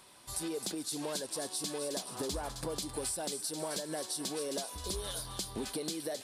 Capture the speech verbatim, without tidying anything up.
Tie bitch mwana cha chimwela. The rap body kwa sani chimwana na chiwela. We can either